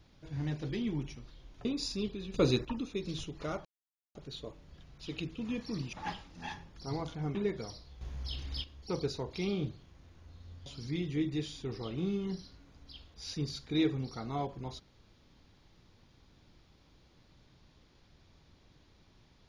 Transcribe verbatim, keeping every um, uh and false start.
Ferramenta bem útil, bem simples de fazer, tudo feito em sucata, pessoal. Isso aqui tudo ia pro lixo. É uma ferramenta legal. Então, pessoal, quem nosso vídeo aí, deixa o seu joinha, se inscreva no canal para o nosso